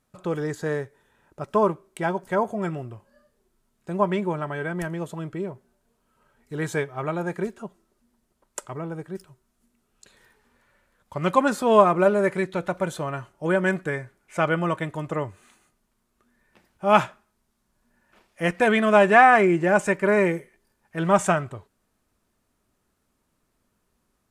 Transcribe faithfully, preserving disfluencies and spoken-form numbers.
pastor y le dice, pastor, ¿qué hago, qué hago con el mundo? Tengo amigos, la mayoría de mis amigos son impíos. Y le dice, háblale de Cristo. Háblale de Cristo. Cuando él comenzó a hablarle de Cristo a estas personas, obviamente sabemos lo que encontró. Ah, este vino de allá y ya se cree el más santo.